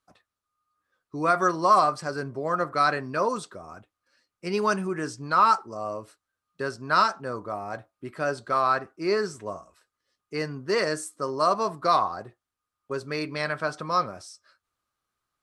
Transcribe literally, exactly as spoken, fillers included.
Whoever loves has been born of God and knows God. Anyone who does not love does not know God, because God is love. In this, the love of God was made manifest among us,